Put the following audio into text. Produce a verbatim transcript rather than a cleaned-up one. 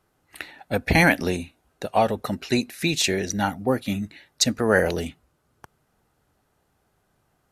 Apparently, the autocomplete feature is not working temporarily.